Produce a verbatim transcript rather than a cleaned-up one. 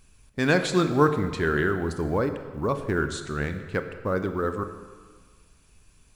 An excellent working terrier was the white, rough-haired strain kept by the Reverend